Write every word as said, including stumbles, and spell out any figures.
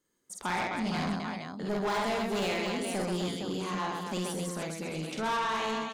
part, you know, the weather varies, so we, we have places where it's very dry,